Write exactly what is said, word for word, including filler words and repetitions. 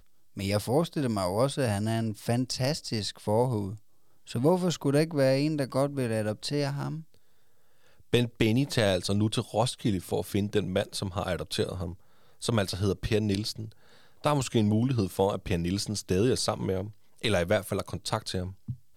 Men jeg forestiller mig også, at han er en fantastisk forhud. Så hvorfor skulle der ikke være en, der godt vil adoptere ham? Bent Benny tager altså nu til Roskilde for at finde den mand, som har adopteret ham, som altså hedder Per Nielsen. Der er måske en mulighed for, at Per Nielsen stadig er sammen med ham, eller i hvert fald har kontakt til ham.